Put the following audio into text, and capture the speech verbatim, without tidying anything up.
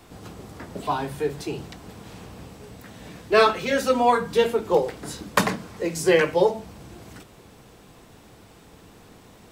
five fifteen. Now, here's a more difficult example.